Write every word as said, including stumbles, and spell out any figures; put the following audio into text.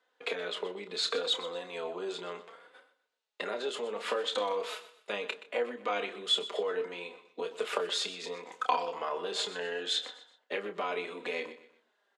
podcast where we discuss millennial wisdom. And I just want to first off thank everybody who supported me with the first season, all of my listeners, everybody who gave